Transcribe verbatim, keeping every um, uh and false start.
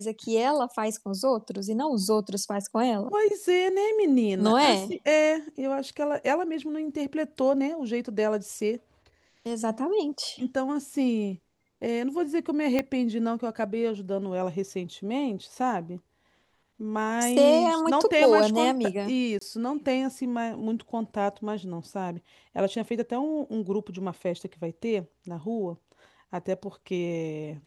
que ela faz com os outros e não os outros faz com ela, Pois é, né, menina? não é? Assim, é, eu acho que ela, ela mesma não interpretou, né, o jeito dela de ser. Exatamente. Então, assim, é, não vou dizer que eu me arrependi, não, que eu acabei ajudando ela recentemente, sabe? Você é Mas não muito tenho boa, mais né, contato. amiga? Isso, não tem assim mais, muito contato mais não, sabe? Ela tinha feito até um, um grupo de uma festa que vai ter na rua, até porque